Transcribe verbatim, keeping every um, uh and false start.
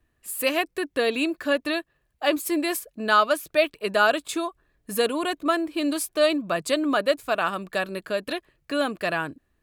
صحت تہٕ تعلیٖم خٲطرٕ أمۍ سٕنٛدِس ناوس پٮ۪ٹھ ادارٕ چھُ ضروٗرت منٛد ہندوستٲنۍ بچن مدد فراہم کرنہٕ خٲطرٕ کٲم کران۔